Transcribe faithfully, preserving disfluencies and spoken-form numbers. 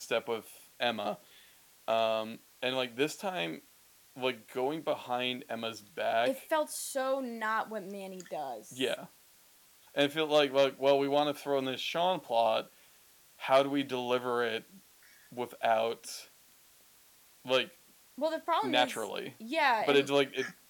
step with Emma. Um, and, like, this time, like, going behind Emma's back... It felt so not what Manny does. Yeah. And it felt like, like, well, we want to throw in this Sean plot. How do we deliver it without, like, well, the problem naturally? Is, yeah. But it's, like, it